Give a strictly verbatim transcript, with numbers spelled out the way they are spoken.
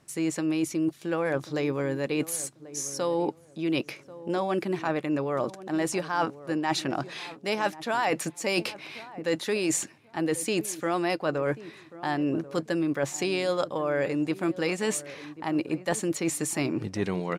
this amazing floral flavor that it's so unique. No one can have it in the world unless you have the national. They have tried to take the trees and the seeds from Ecuador and put them in Brazil or in different places, and it doesn't taste the same. It didn't work.